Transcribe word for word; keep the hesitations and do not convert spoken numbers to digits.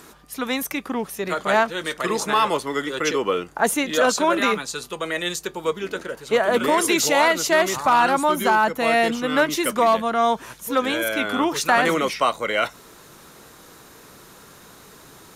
Slovenski kruh si rekel, ja? Kruh imamo, smo ga glih predobili. A si, ja, se verjamem se, zato pa meni niste povabili takrat. Ja, Kondi, še, še šparamo zate, nič izgovorov, slovenski kruh, štajerski. Znanje v nas pahorja.